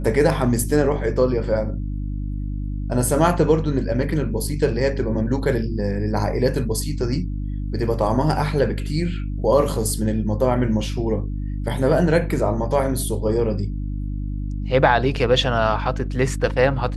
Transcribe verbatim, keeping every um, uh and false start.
انت كده حمستني اروح ايطاليا فعلا. انا سمعت برضو ان الاماكن البسيطه اللي هي بتبقى مملوكه لل- للعائلات البسيطه دي بتبقى طعمها احلى بكتير وارخص من المطاعم المشهوره. فاحنا بقى نركز على المطاعم الصغيره دي. عيب عليك يا باشا، انا حاطط لستة، فاهم؟ حاطط